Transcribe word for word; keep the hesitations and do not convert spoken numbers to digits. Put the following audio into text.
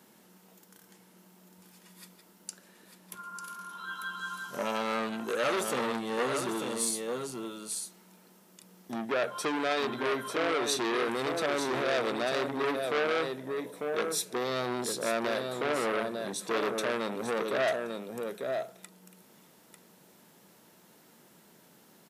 Um, the other thing is, is, is, is you've got two ninety degree corners here, and anytime you have a ninety degree corner, it spins on that corner instead of turning the hook up.